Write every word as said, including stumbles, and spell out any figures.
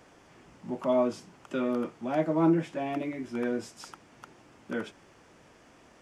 because the lack of understanding exists. There's